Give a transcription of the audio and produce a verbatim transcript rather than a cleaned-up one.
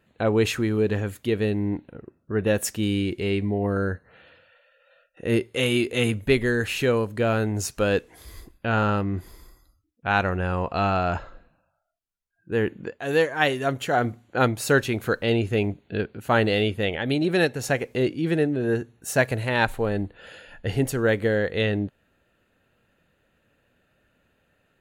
I wish we would have given Radetzky a more a a, a bigger show of guns, but um, I don't know. Uh, there, there. I I'm trying. I'm, I'm searching for anything, uh, find anything. I mean, even at the second, even in the second half when Hinteregger and